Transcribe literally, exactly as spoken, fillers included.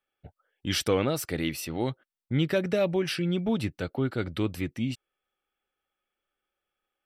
И что она, скорее всего, никогда больше не будет такой, как до две тысячи